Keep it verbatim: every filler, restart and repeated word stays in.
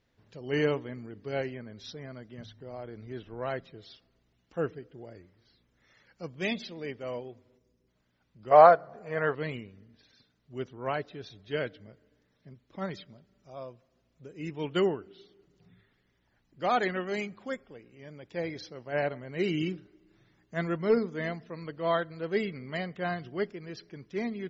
to live in rebellion and sin against God in His righteous, perfect ways. Eventually, though, God intervenes with righteous judgment and punishment of the evildoers. God intervened quickly in the case of Adam and Eve and removed them from the Garden of Eden. Mankind's wickedness continued